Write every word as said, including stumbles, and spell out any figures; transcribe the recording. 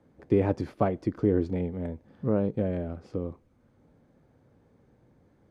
they had to fight to clear his name, and right, yeah, yeah. So